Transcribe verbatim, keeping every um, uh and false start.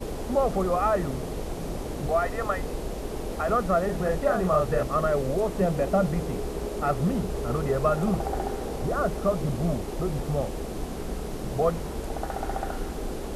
More for your eye, but I didn't mind. I don't challenge plenty animals them and I walk them better beating. As me, I know they ever do. The ants caught the bull, not the small. But